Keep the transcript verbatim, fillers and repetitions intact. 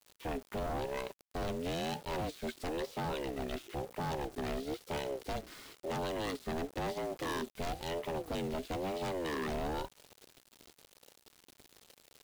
Settore oggi i sistemi solidi di glucosio resistente devono essere presentati entro il quindici di gennaio